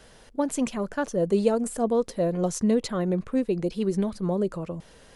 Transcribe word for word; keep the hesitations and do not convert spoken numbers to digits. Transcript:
Once in Calcutta, the young subaltern lost no time in proving that he was not a mollycoddle.